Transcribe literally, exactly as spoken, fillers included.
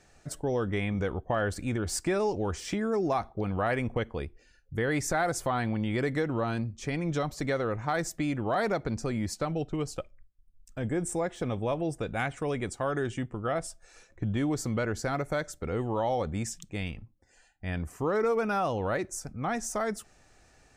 Scroller game that requires either skill or sheer luck when riding quickly. Very satisfying when you get a good run, chaining jumps together at high speed right up until you stumble to a stop. A good selection of levels that naturally gets harder as you progress. Could do with some better sound effects, but overall a decent game. And Frodo N L writes, nice side